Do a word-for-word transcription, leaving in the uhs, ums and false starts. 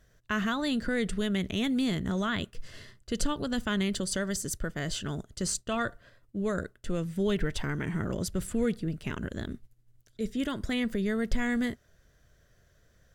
I highly encourage women and men alike to talk with a financial services professional to start work to avoid retirement hurdles before you encounter them. If you don't plan for your retirement,